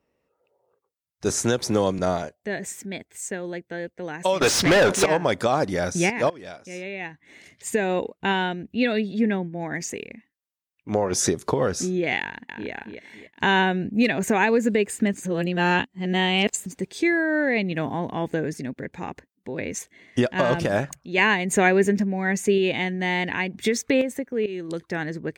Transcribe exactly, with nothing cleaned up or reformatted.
The Snips? No, I'm not. The Smiths. So like the, the last. Oh, the Smiths. Smith. Yeah. Oh my God. Yes. Yeah. Oh yes. Yeah, yeah, yeah. So, um, you know, you know Morrissey. Morrissey, of course. Yeah, yeah, yeah. Um, you know, so I was a big Smiths Salonima, and I have The Cure, and you know, all all those, you know, Britpop boys. Yeah. Um, okay. Yeah, and so I was into Morrissey, and then I just basically looked on his Wiki